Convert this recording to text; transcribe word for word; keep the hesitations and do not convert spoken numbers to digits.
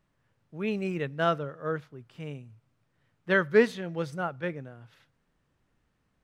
We need another earthly king. Their vision was not big enough.